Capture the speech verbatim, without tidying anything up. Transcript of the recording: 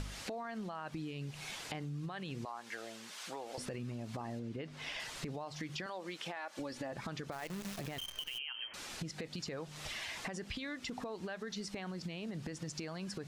foreign lobbying, and money laundering rules that he may have violated. The Wall Street Journal recap was that Hunter Biden, again, he's fifty-two, has appeared to, quote, leverage his family's name in business dealings with